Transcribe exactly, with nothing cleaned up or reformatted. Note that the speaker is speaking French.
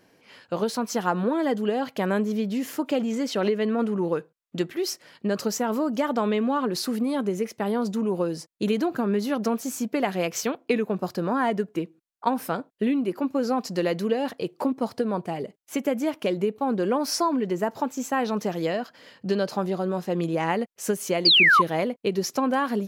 ressentira moins la douleur qu'un individu focalisé sur l'événement douloureux. De plus, notre cerveau garde en mémoire le souvenir des expériences douloureuses. Il est donc en mesure d'anticiper la réaction et le comportement à adopter. Enfin, l'une des composantes de la douleur est comportementale, c'est-à-dire qu'elle dépend de l'ensemble des apprentissages antérieurs, de notre environnement familial, social et culturel, et de standards liés